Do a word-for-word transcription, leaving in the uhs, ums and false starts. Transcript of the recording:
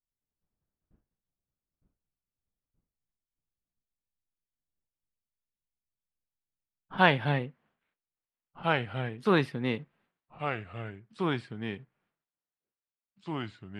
はいはい。はいはい。そうですよね。はいはい。そうですよね。そうですよね。